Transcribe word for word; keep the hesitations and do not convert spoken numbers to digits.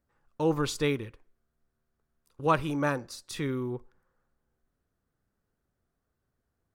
overstated what he meant to